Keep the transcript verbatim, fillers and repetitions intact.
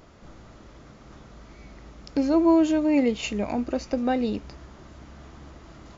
зубы уже вылечили он просто болит